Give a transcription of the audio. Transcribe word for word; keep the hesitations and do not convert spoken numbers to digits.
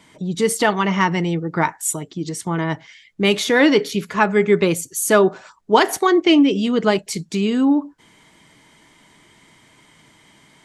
You just don't want to have any regrets. Like you just want to make sure that you've covered your bases. So what's one thing that you would like to do